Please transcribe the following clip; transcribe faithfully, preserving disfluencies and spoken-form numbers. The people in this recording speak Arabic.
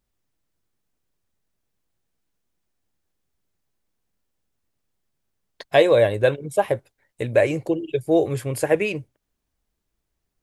ايوه، يعني ده المنسحب. الباقيين كل اللي فوق مش منسحبين.